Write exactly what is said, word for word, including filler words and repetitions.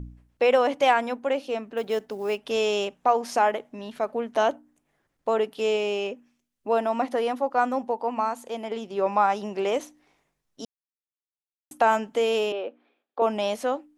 Pero este año, por ejemplo, yo tuve que pausar mi facultad porque, bueno, me estoy enfocando un poco más en el idioma inglés y bastante con eso.